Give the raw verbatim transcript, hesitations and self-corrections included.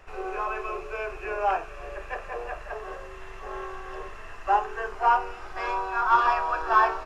Jolly well serves you right. But there's one thing I would like